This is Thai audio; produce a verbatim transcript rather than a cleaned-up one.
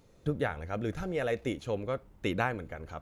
ทุกอย่างนะครับหรือถ้ามีอะไรติชมก็ติได้เหมือนกันครับ